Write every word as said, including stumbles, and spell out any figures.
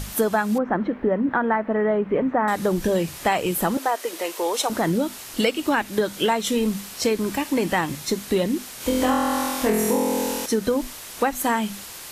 Giờ vàng mua sắm trực tuyến Online Friday diễn ra đồng thời tại sáu mươi ba tỉnh, thành phố trong cả nước. Lễ kích hoạt được livestream trên các nền tảng trực tuyến TikTok, Facebook, YouTube, website.